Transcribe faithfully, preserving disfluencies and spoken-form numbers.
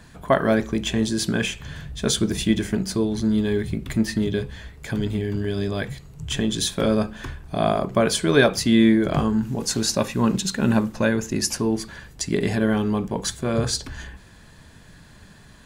quite radically change this mesh just with a few different tools, and you know we can continue to come in here and really like change this further, uh, but it's really up to you um, what sort of stuff you want. Just go and have a play with these tools to get your head around Mudbox first.